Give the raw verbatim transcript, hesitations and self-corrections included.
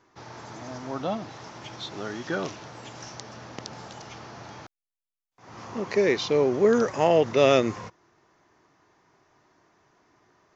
And we're done. So there you go. Okay, so we're all done